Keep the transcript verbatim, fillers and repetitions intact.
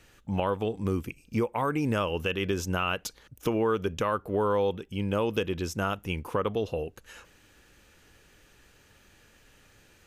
Marvel movie. You already know that it is not Thor, the Dark World. You know that it is not the Incredible Hulk.